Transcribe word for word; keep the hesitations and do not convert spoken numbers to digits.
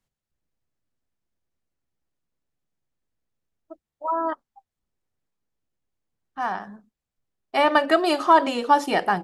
ว่าค่ะเอ๊ะมันก็มีข้อดีข้อเสียต่าง